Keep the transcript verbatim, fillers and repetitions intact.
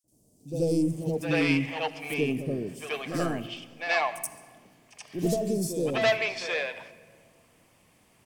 They help they me, help me feel encouraged. Feel encouraged. Now, now with, that being said, with that being said,